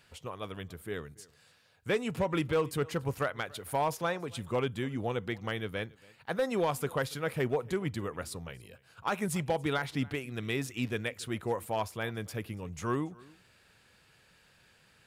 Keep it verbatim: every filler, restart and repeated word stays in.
It's not another interference. Then you probably build to a triple threat match at Fastlane, which you've got to do. You want a big main event. And then you ask the question, okay, what do we do at WrestleMania? I can see Bobby Lashley beating The Miz either next week or at Fastlane and then taking on Drew.